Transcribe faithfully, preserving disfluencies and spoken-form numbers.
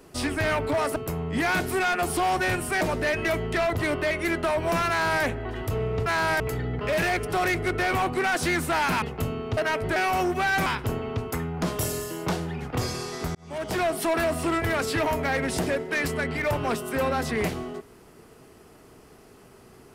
自然を壊す奴らの送電線も電力供給できると思わないないエレクトリックデモクラシーさじゃなくてを奪えばもちろんそれをするには資本がいるし徹底した議論も必要だし